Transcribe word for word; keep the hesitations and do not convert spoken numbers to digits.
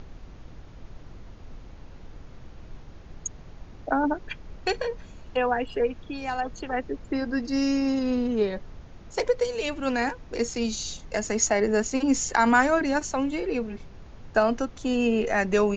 Aham. Eu achei que ela tivesse sido de sempre tem livro, né, esses essas séries, assim, a maioria são de livros. Tanto que, eh, The